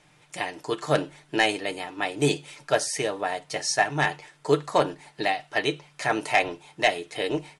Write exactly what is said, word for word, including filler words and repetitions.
การขุดค้นในระยะใหม่นี้ก็เชื่อว่าจะสามารถขุดค้นและผลิตคำแท่งได้ถึง